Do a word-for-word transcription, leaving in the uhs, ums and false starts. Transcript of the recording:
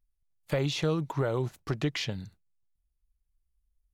Facial growth prediction.